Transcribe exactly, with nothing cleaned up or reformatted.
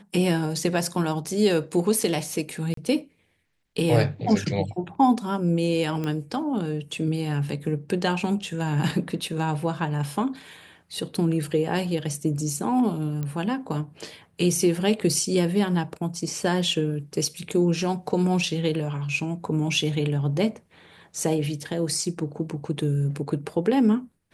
Et euh, c'est parce qu'on leur dit, euh, pour eux, c'est la sécurité. Et euh, Ouais, bon, je peux exactement. comprendre, hein, mais en même temps, euh, tu mets avec le peu d'argent que tu vas, que tu vas avoir à la fin sur ton livret A, il restait dix ans, euh, voilà quoi. Et c'est vrai que s'il y avait un apprentissage, euh, t'expliquer aux gens comment gérer leur argent, comment gérer leurs dettes, ça éviterait aussi beaucoup, beaucoup de, beaucoup de problèmes, hein.